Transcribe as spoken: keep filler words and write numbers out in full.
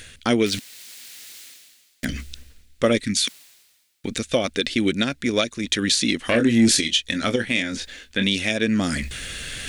I was him, but I consoled with the thought that he would not be likely to receive harder usage in other hands than he had in mine.